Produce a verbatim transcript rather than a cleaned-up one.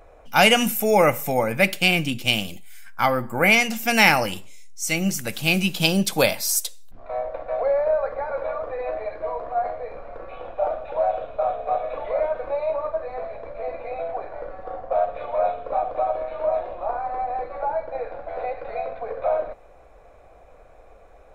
Item four of four, the Candy Cane. Our grand finale sings the Candy Cane Twist. Well, I gotta do that, and it goes like this. Yeah, the name of the dance is the Candy Cane Twist. Like, like this, the Candy Cane Twist.